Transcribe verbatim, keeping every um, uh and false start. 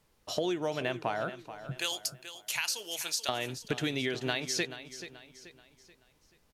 Holy Roman Empire built Castle Wolfenstein between the years nine six